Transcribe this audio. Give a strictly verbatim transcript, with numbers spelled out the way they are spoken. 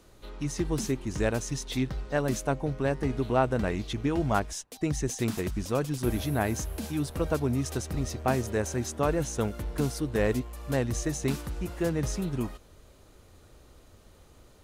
E se você quiser assistir, ela está completa e dublada na H B O Max, tem sessenta episódios originais, e os protagonistas principais dessa história são Kansu Deri, Melis Sesen e Kanner Sindru.